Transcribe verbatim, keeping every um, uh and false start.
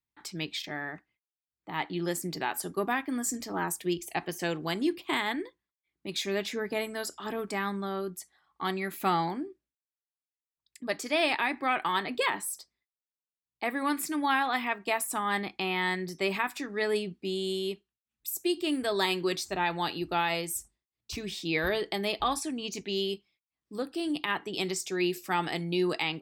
to make sure that you listen to that. So go back and listen to last week's episode when you can. Make sure that you are getting those auto downloads on your phone. But today I brought on a guest. Every once in a while I have guests on and they have to really be speaking the language that I want you guys to hear. And they also need to be looking at the industry from a new angle.